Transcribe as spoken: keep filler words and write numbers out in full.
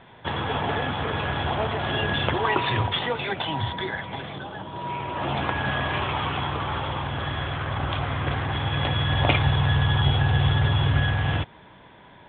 You're into feel your team spirit.